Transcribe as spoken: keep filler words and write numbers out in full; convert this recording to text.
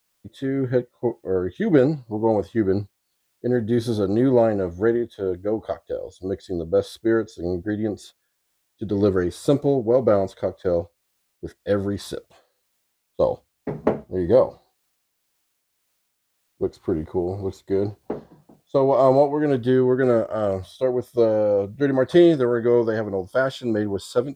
two headquarters, or Hubin, we're going with Hubin, introduces a new line of ready-to-go cocktails, mixing the best spirits and ingredients to deliver a simple, well-balanced cocktail with every sip. So, there you go. Looks pretty cool. Looks good. So, um, what we're going to do, we're going to uh, start with the Dirty Martini. Then we're going to go, they have an old-fashioned made with seven